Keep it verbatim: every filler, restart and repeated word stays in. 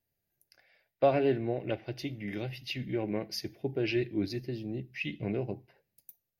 Parallèlement, la pratique du graffiti urbain s'est propagée aux États-Unis puis en Europe.